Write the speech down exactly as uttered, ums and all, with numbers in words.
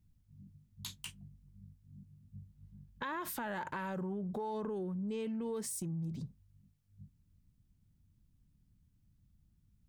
A fara arụgoro n'elu osimiri.